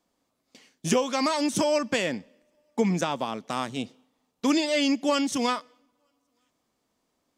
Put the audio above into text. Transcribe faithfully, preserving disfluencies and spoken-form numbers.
Jogama ang sol pen kumza valta hi tunin ein kwan sunga